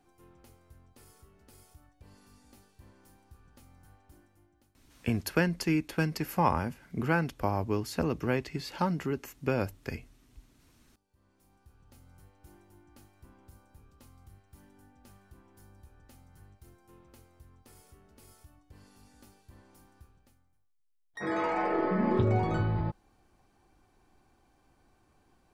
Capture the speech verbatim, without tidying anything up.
In twenty twenty-five, Grandpa will celebrate his hundredth birthday.